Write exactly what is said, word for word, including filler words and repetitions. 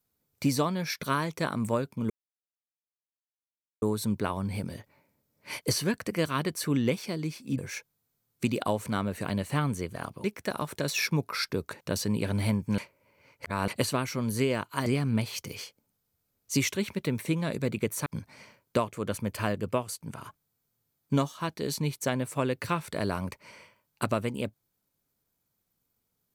Die Sonne strahlte am wolkenlosen blauen Himmel. Es wirkte geradezu lächerlich idyllisch, wie die Aufnahme für eine Fernsehwerbung. Blickte auf das Schmuckstück, das in ihren Händen lag. Es war schon sehr, sehr mächtig. Sie strich mit dem Finger über die Gezeiten, dort wo das Metall geborsten war. Noch hatte es nicht seine volle Kraft erlangt, aber wenn ihr